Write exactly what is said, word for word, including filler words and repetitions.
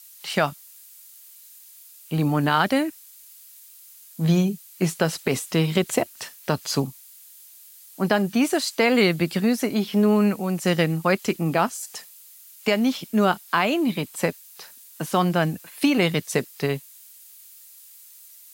Tja, Limonade, wie ist das beste Rezept dazu? Und an dieser Stelle begrüße ich nun unseren heutigen Gast, der nicht nur ein Rezept, sondern viele Rezepte